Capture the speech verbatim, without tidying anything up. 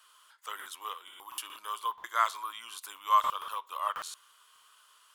thirty as well. You know, we, you know, there's no big guys and little users thing. We all try to help the artists.